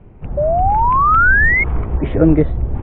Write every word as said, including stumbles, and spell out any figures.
Fish on guys.